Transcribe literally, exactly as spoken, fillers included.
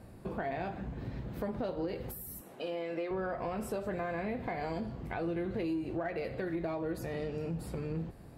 crab from Publix, and they were on sale for nine ninety a pound. I literally paid right at thirty dollars and some